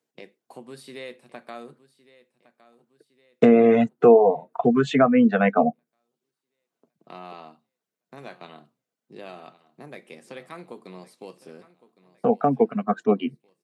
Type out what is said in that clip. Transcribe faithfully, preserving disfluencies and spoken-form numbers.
拳で戦う。えーっと、拳がメインじゃないかも。ああ、なんだかな。じゃあ、なんだっけ、それ韓国のスポーツ。そう、韓国の格闘技。